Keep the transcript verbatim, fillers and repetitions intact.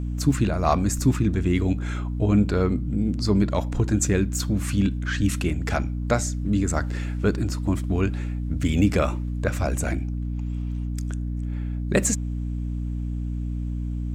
zu viel Alarm ist, zu viel Bewegung und ähm, somit auch potenziell zu viel schiefgehen kann. Das, wie gesagt, wird in Zukunft wohl weniger der Fall sein. Letztes